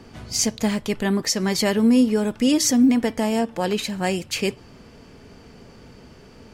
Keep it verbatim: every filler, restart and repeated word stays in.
सप्ताह के प्रमुख समाचारों में यूरोपीय संघ ने बताया पोलिश हवाई क्षेत्र